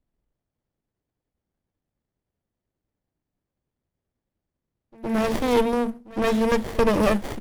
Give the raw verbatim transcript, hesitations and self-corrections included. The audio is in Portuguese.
Imagino, imagino que seria.